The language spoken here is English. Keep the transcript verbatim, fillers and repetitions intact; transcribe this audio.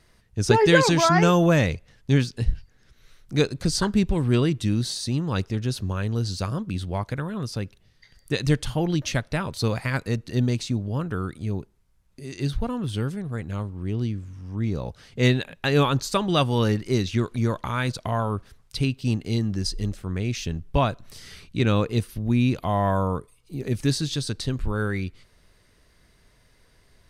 It's like I there's know, there's right? no way. There's because some people really do seem like they're just mindless zombies walking around. It's like they're totally checked out. So it it, it makes you wonder, you know, is what I'm observing right now really real? And you know, on some level, it is. Your your eyes are taking in this information, but you know, if we are, if this is just a temporary